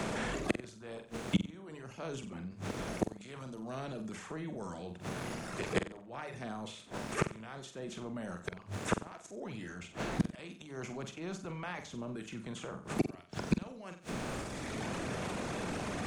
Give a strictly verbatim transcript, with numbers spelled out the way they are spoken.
is that you and your husband were given the run of the free world at the White House for the United States of America for not four years, but eight years, which is the maximum that you can serve. No one